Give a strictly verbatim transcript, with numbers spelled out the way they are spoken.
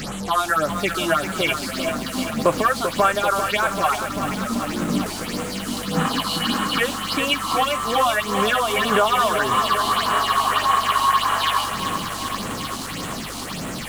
honor of picking our case. But first, we'll find out our jackpot. fifteen point one million dollars.